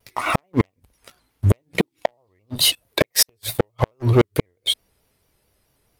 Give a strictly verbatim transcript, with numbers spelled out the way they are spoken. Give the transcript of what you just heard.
Hyman went to Orange, Texas for oil repairs.